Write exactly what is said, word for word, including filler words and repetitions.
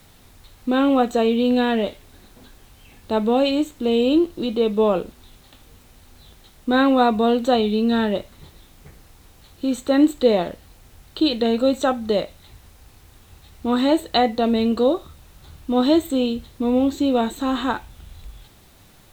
Mang wachai ringare. The boy is playing with a ball. Mang wa ball chai ringare. He stands there. Ki dai goi chap de. Mohesh ate the mango. Mohesh si momong si wa saha.